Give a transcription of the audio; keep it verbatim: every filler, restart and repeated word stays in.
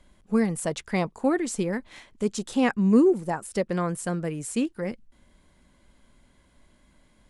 We're in such cramped quarters here that you can't move without stepping on somebody's secret.